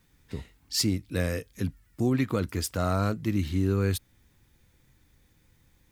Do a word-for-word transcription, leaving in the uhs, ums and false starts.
Sí, la, el público al que está dirigido es